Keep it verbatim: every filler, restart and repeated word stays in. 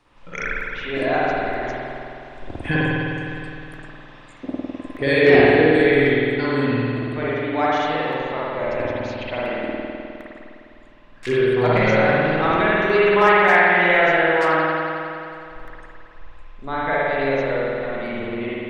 Yeah. Okay, okay, coming. But if you watched it, well, fuck, I touched my subscribe. Okay, so I'm gonna delete the Minecraft videos, everyone. Minecraft videos are gonna be deleted.